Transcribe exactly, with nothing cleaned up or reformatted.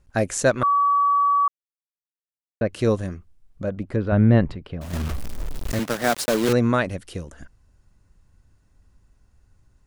I accept my I killed him, but because I meant to kill him. And perhaps I really might have killed him.